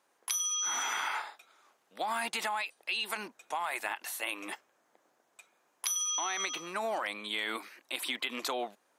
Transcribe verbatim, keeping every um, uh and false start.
Why did I even buy that thing? I'm ignoring you, if you didn't all...